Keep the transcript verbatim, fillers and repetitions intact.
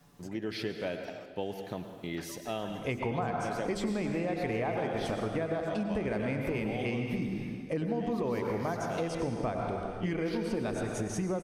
Leadership at both companies. Um, EcoMax es una idea creada y desarrollada íntegramente en A V. El módulo EcoMax es compacto y reduce las excesivas